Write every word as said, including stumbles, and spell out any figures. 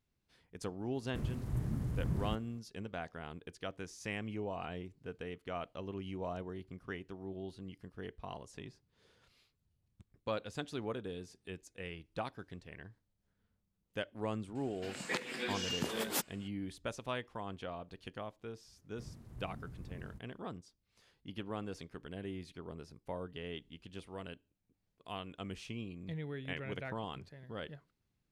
It's a rules engine that runs in the background. It's got this SAM U I that they've got a little U I where you can create the rules and you can create policies. But essentially what it is, it's a Docker container that runs rules on the database. And you specify a cron job to kick off this, this Docker container, and it runs. You could run this in Kubernetes. You could run this in Fargate. You could just run it on a machine anywhere you run with a, a cron. Container. Right. Yeah.